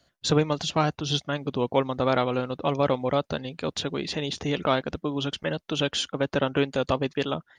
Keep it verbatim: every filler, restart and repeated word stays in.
See võimaldas vahetusest mängu tuua kolmanda värava löönud Alvaro Morata ning otsekui seniste hiilgeaegade põgusaks meenutuseks ka veteranründaja David Villa.